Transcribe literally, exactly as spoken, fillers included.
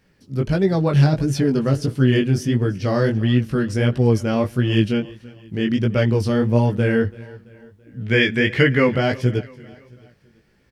Depending on what happens here in the rest of free agency, where Jarran Reed, for example, is now a free agent, maybe the Bengals are involved there. They they could go back to the